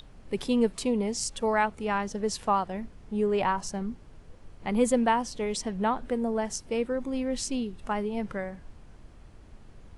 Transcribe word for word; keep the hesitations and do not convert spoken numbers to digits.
The king of Tunis tore out the eyes of his father, Uliassim, and his ambassadors have not been the less favorably received by the emperor.